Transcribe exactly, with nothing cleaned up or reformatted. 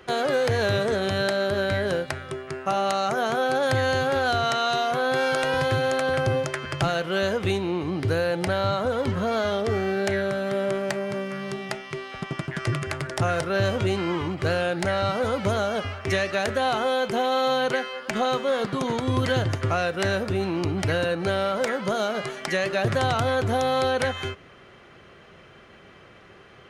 अरविन्दनाभ जगदाधार भवदूर अरविन्दनाभ जगदाधार